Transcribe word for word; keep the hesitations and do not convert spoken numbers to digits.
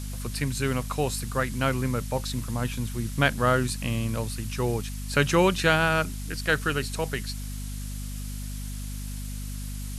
for Tim Tszyu, and of course the great No Limit Boxing Promotions with Matt Rose and obviously George. So George, uh, let's go through these topics.